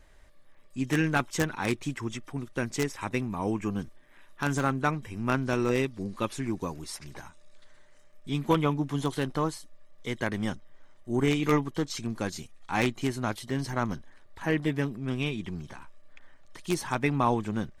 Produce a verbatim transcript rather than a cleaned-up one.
이들을 납치한 아이티 조직폭력단체 사백 마오조는 한 사람당 백만 달러의 몸값을 요구하고 있습니다. 인권연구분석센터에 따르면 올해 일월부터 지금까지 아이티에서 납치된 사람은 팔백 명에 이릅니다. 특히 사백 마오조는